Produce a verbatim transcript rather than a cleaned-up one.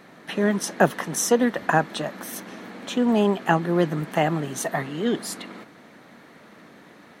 Appearance of considered objects. Two main algorithm families are used.